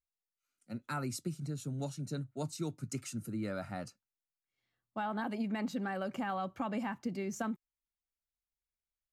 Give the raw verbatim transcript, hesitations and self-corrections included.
And Ali, speaking to us from Washington, what's your prediction for the year ahead? Well, now that you've mentioned my locale, I'll probably have to do something